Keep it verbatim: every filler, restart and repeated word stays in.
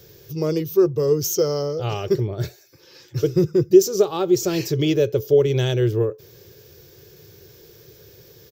Money for Bosa. Ah, come on. But this is an obvious sign to me that the 49ers were